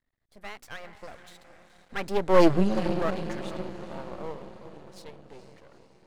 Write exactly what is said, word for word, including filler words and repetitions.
To that I am pledged. My dear boy, we are interested in our own in the same danger.